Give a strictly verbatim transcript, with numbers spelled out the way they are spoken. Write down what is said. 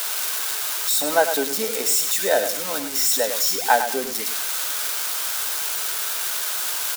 Son atelier est situé à Zmonislavci à Godiec.